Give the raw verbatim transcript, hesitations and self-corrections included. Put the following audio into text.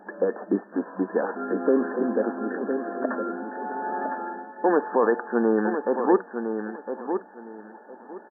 Es ist es sicher. Ich denke, dass ich nicht denke. Um es vorwegzunehmen, um es vorwegzunehmen, es wird zu nehmen, es wird